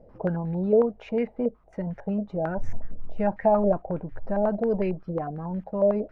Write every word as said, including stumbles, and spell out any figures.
Ekonomio ĉefe centriĝas ĉirkaŭ la produktado de diamantoj,